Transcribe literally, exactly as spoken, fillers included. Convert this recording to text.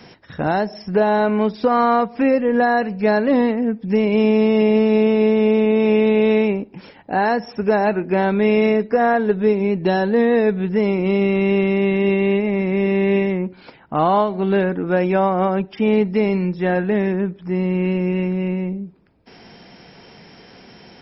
Xəstə musafirlər gəlibdi, Əsqər qəmi qəlbi dəlibdi. Ağlır və ya ki dincəlibdi.